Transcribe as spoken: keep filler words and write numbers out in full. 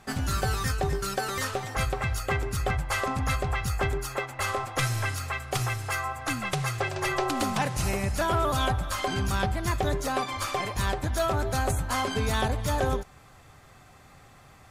मांगना तो चार, अरे आठ दो दस अब यार करो।